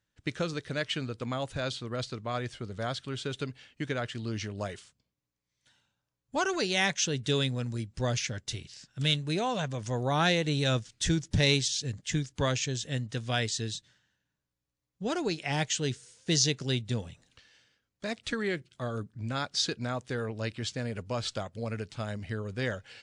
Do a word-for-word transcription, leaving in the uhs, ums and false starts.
because of the connection that the mouth has to the rest of the body through the vascular system, you could actually lose your life. What are we actually doing when we brush our teeth? I mean, we all have a variety of toothpastes and toothbrushes and devices. What are we actually physically doing? Bacteria are not sitting out there like you're standing at a bus stop one at a time here or there.